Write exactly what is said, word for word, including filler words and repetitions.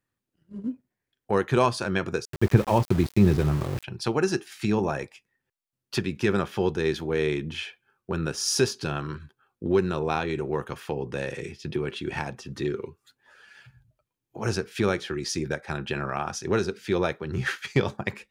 Mm-hmm. Or it could also, I mean, with this, it could also be seen as an emotion. So what does it feel like to be given a full day's wage when the system wouldn't allow you to work a full day to do what you had to do? What does it feel like to receive that kind of generosity? What does it feel like when you feel like